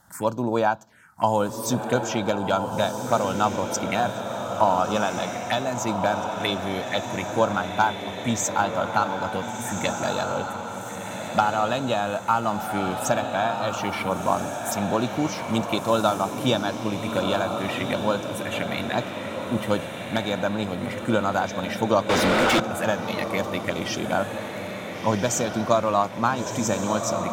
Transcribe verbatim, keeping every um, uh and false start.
fordulóját, ahol szűk többséggel ugyan, de Karol Nawrocki nyert, a jelenleg ellenzékben lévő egykori kormánypárt, a PiS által támogatott független jelölt. Bár a lengyel államfő szerepe elsősorban szimbolikus, mindkét oldalnak kiemelt politikai jelentősége volt az eseménynek, úgyhogy megérdemli, hogy most külön adásban is foglalkozunk kicsit az eredmények értékelésével. Ahogy beszéltünk arról a május tizennyolcadikán